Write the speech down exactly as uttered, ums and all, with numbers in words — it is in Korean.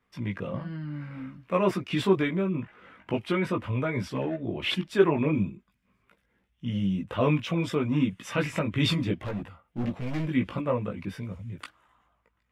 습니까? 음. 따라서 기소되면 법정에서 당당히 싸우고 실제로는 이 다음 총선이 사실상 배심 재판이다. 우리 국민들이 판단한다 이렇게 생각합니다.